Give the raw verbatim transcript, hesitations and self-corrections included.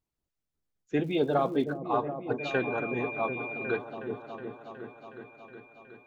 फिर भी अगर आप एक आप अच्छे घर में आप गच